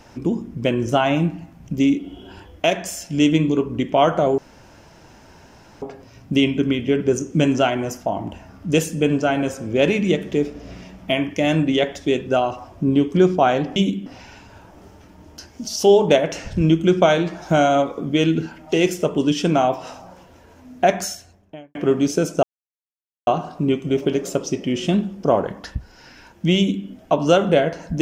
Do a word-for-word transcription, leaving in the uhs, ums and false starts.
to benzene, the X leaving group depart out, the intermediate benzene is formed. This benzene is very reactive and can react with the nucleophile so that nucleophile uh, will takes the position of X and produces the nucleophilic substitution product. We observe that